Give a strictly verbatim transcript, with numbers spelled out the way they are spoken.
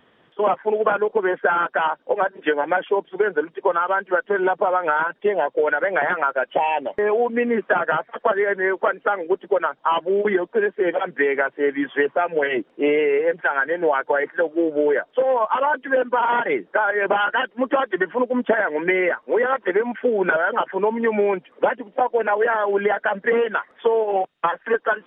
so afuna ukuba lokho besaka ongathi njengamashops ukwenzela ukuthi khona abantu bathole lapho abangathenga khona bengayanga kathana. Uminister akasakwalene ukwanisanga ukuthi khona abuye ucele sebambeka sebizwe somewhere eh emhlanganeni wakhe wayehle kubuya. So abantu bempare bakathi umuntu ade befuna ukumchaya ngumeya nguye ade bemfuna engafuna omunye umuntu bathi kusakhona uya uliya campaign so asiqala